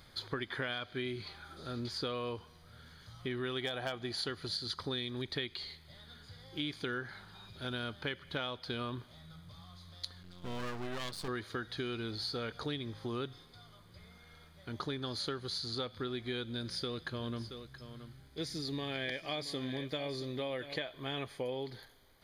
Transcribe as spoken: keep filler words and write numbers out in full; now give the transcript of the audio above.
it's pretty crappy, and so you really got to have these surfaces clean. We take ether and a paper towel to them, or we also refer to it as uh, cleaning fluid, and clean those surfaces up really good, and then silicone them. Silicone them. This is my awesome one thousand dollar cat manifold.